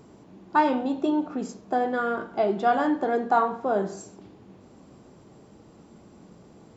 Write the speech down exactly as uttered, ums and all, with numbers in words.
I am meeting Christena at Jalan Terentang first